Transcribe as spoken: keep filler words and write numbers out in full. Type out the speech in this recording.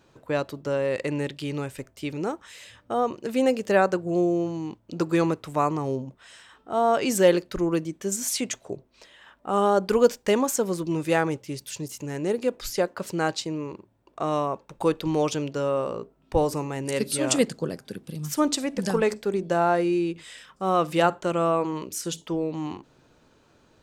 която да е енергийно ефективна, а, винаги трябва да го, да го имаме това на ум. А, и за електроуредите, за всичко. А, другата тема са възобновяемите източници на енергия. По всякакъв начин, а, по който можем да ползваме енергия. Слънчевите колектори, примерно. Слънчевите да. колектори, да, и а, вятъра също.